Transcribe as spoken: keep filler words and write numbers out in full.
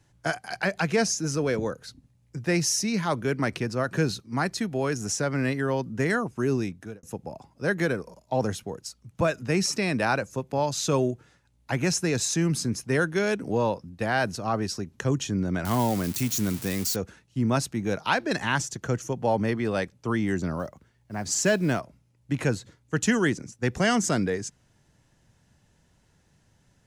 I, I guess this is the way it works. They see how good my kids are because my two boys, the seven and eight year old, they are really good at football. They're good at all their sports, but they stand out at football. So I guess they assume since they're good, well, dad's obviously coaching them at home and teaching them things, so he must be good. I've been asked to coach football maybe like three years in a row, and I've said no because for two reasons. They play on Sundays.